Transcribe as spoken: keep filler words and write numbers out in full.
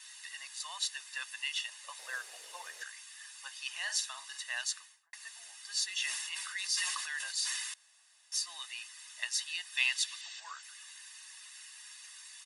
an exhaustive definition of lyrical poetry, but he has found the task of practical decision increase in clearness and facility as he advanced with the work.